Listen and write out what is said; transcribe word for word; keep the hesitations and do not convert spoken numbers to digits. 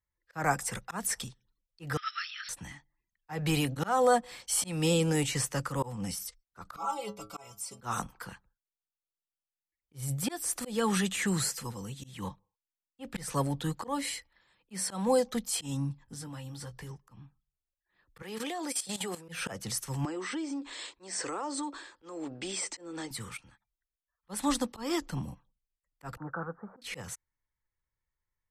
характер адский и голова ясная, оберегала семейную чистокровность. Какая такая цыганка! С детства я уже чувствовала ее, и пресловутую кровь, и саму эту тень за моим затылком. Проявлялось ее вмешательство в мою жизнь не сразу, но убийственно надежно. Возможно, поэтому, так мне кажется сейчас,